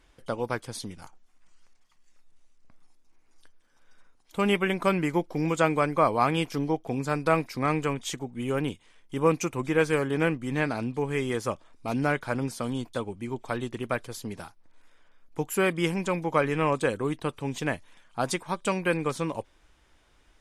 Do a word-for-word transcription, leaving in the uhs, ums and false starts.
했다고 밝혔습니다. 토니 블링컨 미국 국무장관과 왕이 중국 공산당 중앙정치국 위원이 이번 주 독일에서 열리는 민헨 안보회의에서 만날 가능성이 있다고 미국 관리들이 밝혔습니다. 복수의 미 행정부 관리는 어제 로이터 통신에 아직 확정된 것은 없